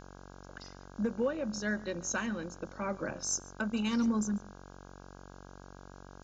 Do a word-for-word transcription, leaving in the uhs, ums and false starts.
The boy observed in silence the progress of the animals in